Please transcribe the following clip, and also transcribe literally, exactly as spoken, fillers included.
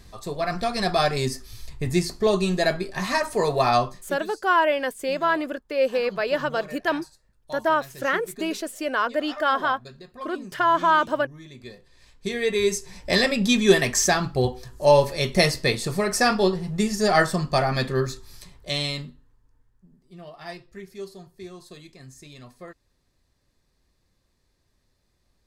So what I'm talking about is is this plugin that I had for a while. सर्वकारेण सेवानिवृत्तेः वयः वर्धितं तदा France देशस्य नागरिकाः क्रुद्धाः अभवन्. Here it is, and let me give you an example of a test page. So for example, these are some parameters, and you know, I pre-fill some fields so you can see, you know, first